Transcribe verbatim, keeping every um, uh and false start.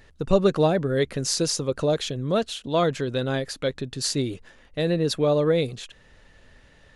The public library consists of a collection much larger than I expected to see, and it is well arranged.